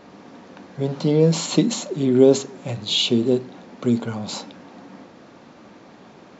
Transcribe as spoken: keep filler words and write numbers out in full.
maintenance sits areas and shaded playgrounds